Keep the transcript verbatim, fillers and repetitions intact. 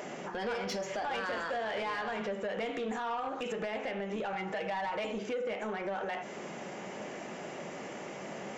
We're not interested. Not lah. interested, yeah, yeah, not interested. Then Bin Hao is a very family-oriented guy, like, then he feels that, oh my god, like,